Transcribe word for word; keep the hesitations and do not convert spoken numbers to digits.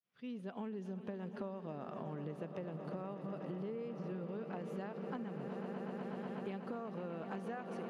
Prise, on les appelle encore, on les appelle encore les heureux hasards en amour. Et encore, euh, hasard, c'est